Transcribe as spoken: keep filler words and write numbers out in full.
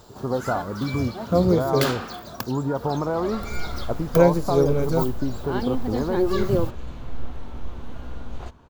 Sveta, Bibu, ľudia pomreli a tí, čo ostali, boli tí, ktorí proste neverili.